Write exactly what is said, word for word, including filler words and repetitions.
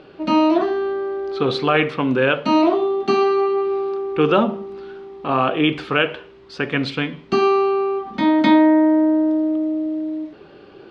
So slide from there to the uh, eighth fret, second string.